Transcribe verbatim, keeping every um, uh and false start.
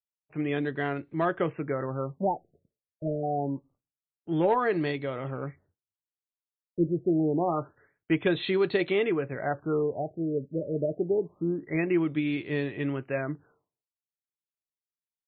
from the underground. Marcos will go to her. Yeah. Um, Lauren may go to her. Interestingly enough, because she would take Andy with her after after what Rebecca did. She, Andy would be in, in with them.